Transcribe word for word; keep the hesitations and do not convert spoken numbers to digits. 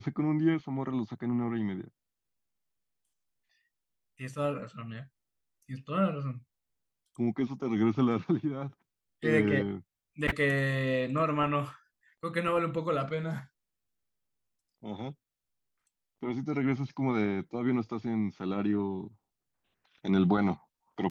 Fue con un día, esa morra lo saca en una hora y media. Tienes toda la razón, ¿eh? Tienes toda la razón. Como que eso te regresa a la realidad. Sí, de, eh... que, de que, no, hermano, creo que no vale un poco la pena. Ajá. Pero sí te regresas como de, todavía no estás en salario en el bueno, pero